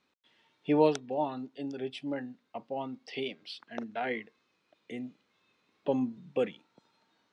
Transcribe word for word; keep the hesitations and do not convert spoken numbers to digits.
He was born in Richmond upon Thames and died in Pembury.